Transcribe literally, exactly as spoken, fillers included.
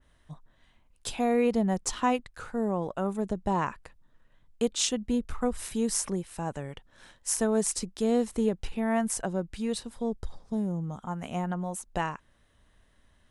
carried in a tight curl over the back. It should be profusely feathered, so as to give the appearance of a beautiful plume on the animal's back.